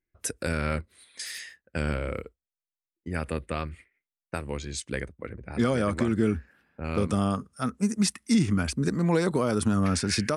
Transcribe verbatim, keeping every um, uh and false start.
Öö, öö, ja tota, tämän voi siis leikata pois ja mitään. Joo, joo, kyllä, kyllä. Um, tota, mistä ihmeestä? Mulla on joku ajatus mielessä, siis